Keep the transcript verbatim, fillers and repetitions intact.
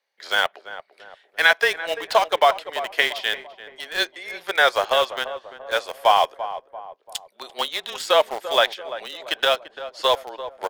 Example. And I think when we talk about communication, even as a husband, as a father, when you do self-reflection, when you conduct self-reflection,